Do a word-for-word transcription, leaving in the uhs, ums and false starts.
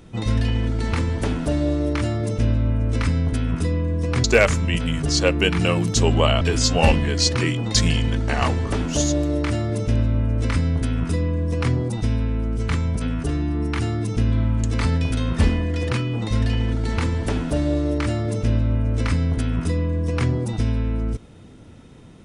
Staff meetings have been known to last as long as eighteen hours.